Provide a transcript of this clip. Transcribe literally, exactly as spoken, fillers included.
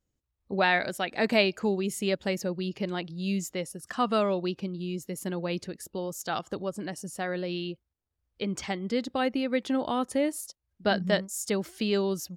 where it was like, okay, cool, we see a place where we can like use this as cover, or we can use this in a way to explore stuff that wasn't necessarily intended by the original artist, but mm-hmm. that still feels